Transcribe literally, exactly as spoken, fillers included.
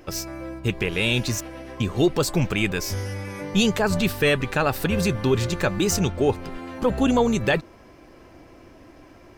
repelentes e roupas compridas. E em caso de febre, calafrios e dores de cabeça e no corpo, procure uma unidade